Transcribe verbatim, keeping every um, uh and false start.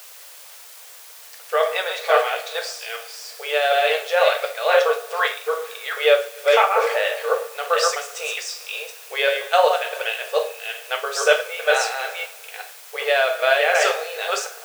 From image comment, we have angelic, number three. We have copperhead, number sixteen. We have elephant, number seventy-nine. We have gasoline,